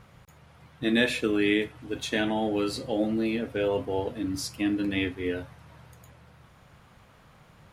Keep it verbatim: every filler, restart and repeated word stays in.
Initially, the channel was only available in Scandinavia.